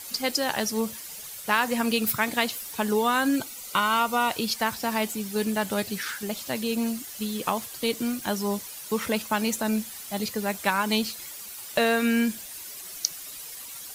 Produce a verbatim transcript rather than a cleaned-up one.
hätte. Also klar, sie haben gegen Frankreich verloren, aber ich dachte halt, sie würden da deutlich schlechter gegen die auftreten. Also so schlecht fand ich es dann ehrlich gesagt gar nicht. Ähm,